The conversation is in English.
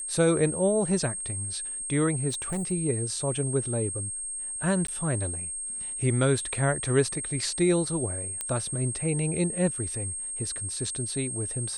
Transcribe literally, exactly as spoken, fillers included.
So in all his actings, during his twenty years' sojourn with Laban, and finally, he most characteristically steals away, thus maintaining in everything his consistency with himself.